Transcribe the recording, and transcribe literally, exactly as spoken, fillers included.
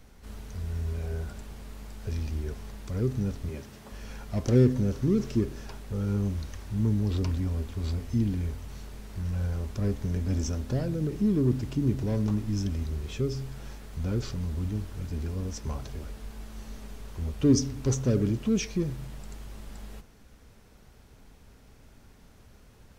рельеф, проектные отметки. А проектные отметки э, мы можем делать уже или э, проектными горизонтальными, или вот такими плавными излинами. Сейчас дальше мы будем это дело рассматривать. Вот, то есть поставили точки.